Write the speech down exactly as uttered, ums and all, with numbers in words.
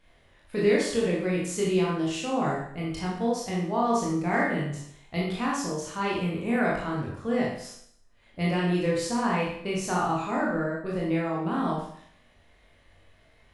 For there stood a great city on the shore, and temples and walls and gardens, and castles high in air upon the cliffs. And on either side they saw a harbor with a narrow mouth,